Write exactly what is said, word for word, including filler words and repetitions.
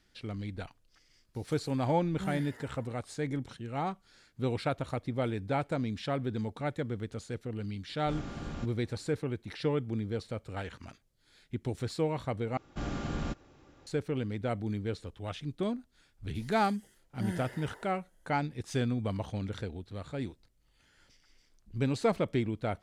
של המידע. פרופסור נהון מכהנת כחברת סגל בחירה וראשת החטיבה לדאטה, ממשל ודמוקרטיה בבית הספר לממשל ובבית הספר לתקשורת באוניברסיטת רייכמן. היא פרופסורה חברה ספר למידע באוניברסיטת וושינגטון, והיא גם עמיתת מחקר כאן אצלנו במכון לחירות והחיות. בנוסף לפעילות